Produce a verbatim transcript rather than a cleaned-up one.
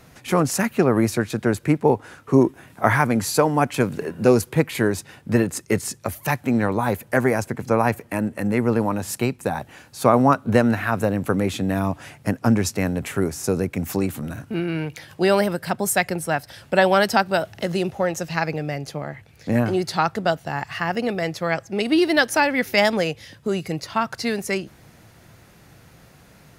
shown secular research that there's people who are having so much of those pictures that it's it's affecting their life, every aspect of their life, and, and they really want to escape that. So I want them to have that information now and understand the truth so they can flee from that. Mm. We only have a couple seconds left, but I want to talk about the importance of having a mentor. Yeah. And you talk about that, having a mentor, maybe even outside of your family, who you can talk to and say,